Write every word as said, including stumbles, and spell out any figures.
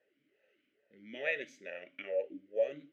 minus now our one